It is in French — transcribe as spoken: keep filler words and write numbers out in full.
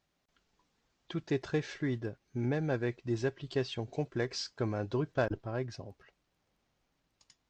Tout est très fluide, même avec des applications complexes comme un Drupal par exemple.